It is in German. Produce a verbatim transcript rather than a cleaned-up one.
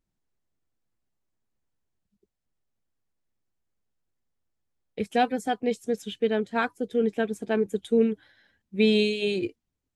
Ich glaube, das hat nichts mit so spät am Tag zu tun. Ich glaube, das hat damit zu tun, wie